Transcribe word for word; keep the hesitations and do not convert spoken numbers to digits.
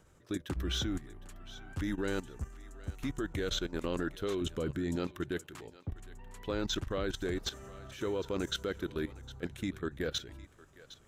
Click to pursue you. Be random. Keep her guessing and on her toes by being unpredictable. Plan surprise dates, show up unexpectedly, and keep her guessing.